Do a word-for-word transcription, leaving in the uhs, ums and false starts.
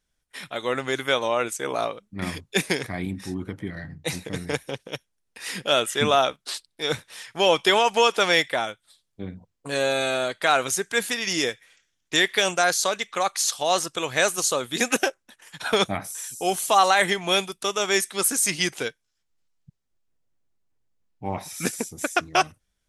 Agora no meio do velório, sei lá. Não, cair em público é pior, não tem o que fazer. Ah, sei lá. Bom, tem uma boa também, cara. É. É, cara, você preferiria ter que andar só de Crocs rosa pelo resto da sua vida ou Nossa, falar rimando toda vez que você se irrita? nossa senhora.